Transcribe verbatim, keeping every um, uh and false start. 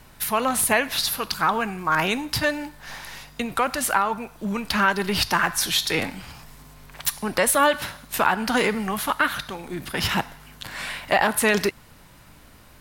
voller Selbstvertrauen meinten, in Gottes Augen untadelig dazustehen und deshalb für andere eben nur Verachtung übrig hatten. Er erzählte